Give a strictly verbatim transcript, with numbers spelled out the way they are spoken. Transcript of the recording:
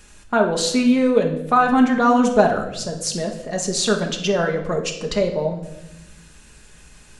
"I will see you and five hundred dollars better," said Smith, as his servant Jerry approached the table.